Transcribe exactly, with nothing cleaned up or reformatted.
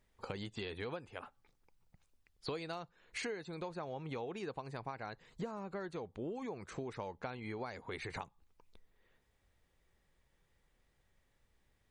可以解决问题了。所以呢，事情都向我们有利的方向发展，压根儿就不用出手干预外汇市场。